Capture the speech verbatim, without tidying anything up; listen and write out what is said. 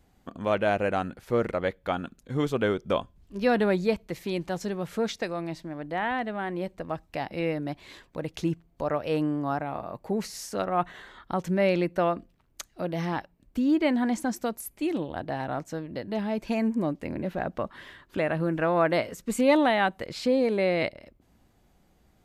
var där redan förra veckan. Hur såg det ut då? Ja, det var jättefint. Alltså det var första gången som jag var där. Det var en jättevacker ö med både klippor och ängar och kossor och allt möjligt. Och, och det här, tiden har nästan stått stilla där. Alltså det, det har inte hänt någonting ungefär på flera hundra år. Det speciella är att Själö